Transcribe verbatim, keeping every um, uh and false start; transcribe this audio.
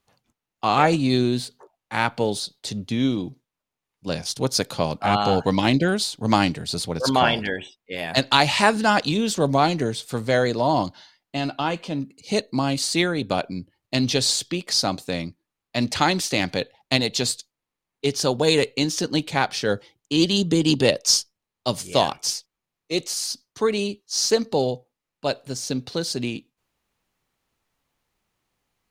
I use Apple's to-do list. What's it called? Apple uh, Reminders? Reminders is what it's reminders, called. Reminders, yeah. And I have not used Reminders for very long. And I can hit my Siri button and just speak something and timestamp it. And it just, it's a way to instantly capture itty bitty bits of yeah. thoughts. It's pretty simple, but the simplicity